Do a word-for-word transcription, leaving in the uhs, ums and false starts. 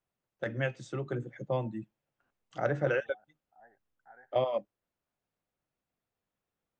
تجميعة السلوك اللي في الحيطان دي، عارفها العلب ايوه دي؟ ايوه عارف. اه.